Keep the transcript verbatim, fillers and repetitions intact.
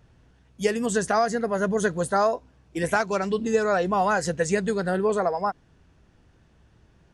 Y él mismo se estaba haciendo pasar por secuestrado y le estaba cobrando un dinero a la misma mamá, setecientos cincuenta mil pesos a la mamá.